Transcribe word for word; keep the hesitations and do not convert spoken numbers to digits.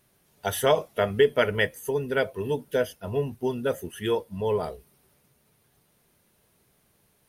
Açò també permet fondre productes amb un punt de fusió molt alt.